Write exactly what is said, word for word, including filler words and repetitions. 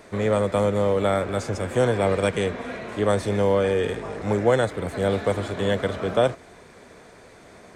Me iba notando la, las sensaciones, la verdad que iban siendo eh, muy buenas, pero al final los plazos se tenían que respetar.